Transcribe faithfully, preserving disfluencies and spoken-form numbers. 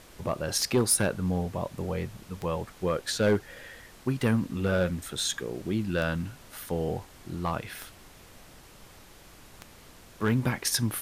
about their skill set, the more about the way that the world works. So we don't learn for school, we learn for life. Bring back some